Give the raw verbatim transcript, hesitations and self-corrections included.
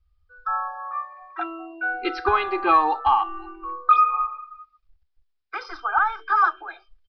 It's going to go up. This is what I've come up with.